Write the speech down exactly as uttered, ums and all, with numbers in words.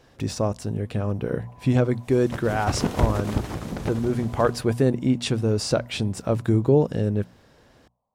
slots in your calendar, if you have a good grasp on the moving parts within each of those sections of Google, and if